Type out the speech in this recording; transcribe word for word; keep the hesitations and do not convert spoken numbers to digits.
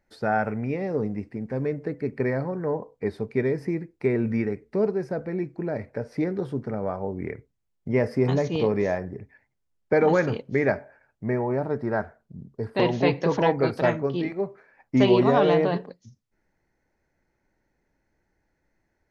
causar miedo, indistintamente que creas o no, eso quiere decir que el director de esa película está haciendo su trabajo bien. Y así es la Así historia, es, Ángel. Pero así bueno, es. mira, me voy a retirar. Eh, Fue un Perfecto, gusto Franco, conversar tranquilo. contigo y voy Seguimos a hablando ver, después.